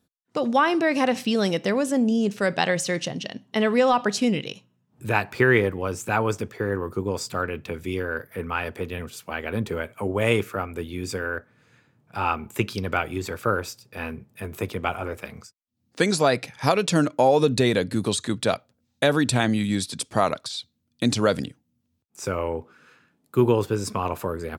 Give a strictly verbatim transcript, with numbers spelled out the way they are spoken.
But Weinberg had a feeling that there was a need for a better search engine and a real opportunity. That period was, that was the period where Google started to veer, in my opinion, which is why I got into it, away from the user, um, thinking about user first and, and thinking about other things. Things like how to turn all the data Google scooped up every time you used its products into revenue. So Google's business model, for example,